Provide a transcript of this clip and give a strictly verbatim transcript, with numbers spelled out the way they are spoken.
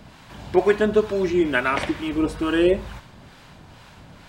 Pokud tento použiju na nástupní prostory,